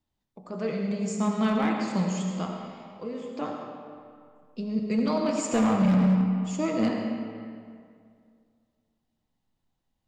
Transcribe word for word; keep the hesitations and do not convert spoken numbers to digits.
O kadar ünlü insanlar var ki sonuçta. O yüzden ün- ünlü olmak istemem yani. Şöyle